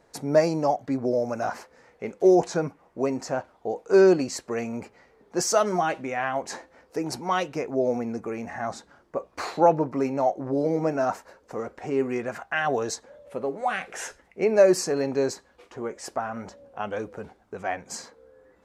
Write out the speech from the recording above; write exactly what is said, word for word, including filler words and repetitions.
It may not be warm enough. In autumn, winter or early spring, the sun might be out, things might get warm in the greenhouse, but probably not warm enough for a period of hours for the wax in those cylinders to expand and open the vents.